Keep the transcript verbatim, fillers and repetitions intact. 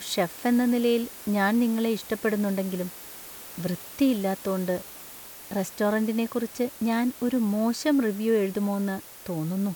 Chef എന്ന നിലയിൽ ഞാൻ നിങ്ങളെ ഇഷ്ടപ്പെടുന്നുണ്ടെങ്കിലും വൃത്തിയില്ലാത്തോണ്ട് റെസ്റ്റോറന്റിനെക്കുറിച്ച് ഞാൻ ഒരു മോശം റിവ്യൂ എഴുതുമോന്ന് തോന്നുന്നു.